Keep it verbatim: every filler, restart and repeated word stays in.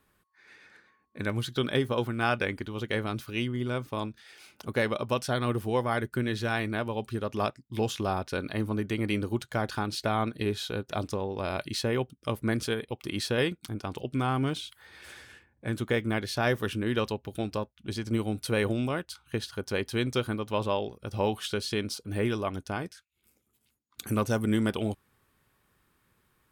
En daar moest ik toen even over nadenken. Toen was ik even aan het freewheelen van... Oké, okay, wat zou nou de voorwaarden kunnen zijn, hè, waarop je dat laat, loslaat? En een van die dingen die in de routekaart gaan staan... is het aantal uh, I C op, of mensen op de I C en het aantal opnames. En toen keek ik naar de cijfers nu. Dat op rond dat, we zitten nu rond tweehonderd. Gisteren tweehonderdtwintig. En dat was al het hoogste sinds een hele lange tijd. En dat hebben we nu met ongeveer...